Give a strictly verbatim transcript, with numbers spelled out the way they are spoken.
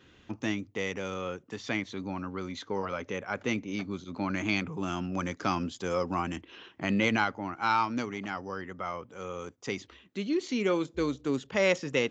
don't think that uh, the Saints are going to really score like that. I think the Eagles are going to handle them when it comes to uh, running, and they're not going. I don't know. They're not worried about uh, Taysom. Did you see those those those passes that